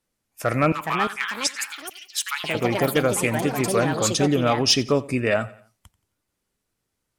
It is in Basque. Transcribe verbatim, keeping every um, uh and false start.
Fernando Palacios Espainiako Ikerketa Zientifikoen Kontseilu Nagusiko kidea.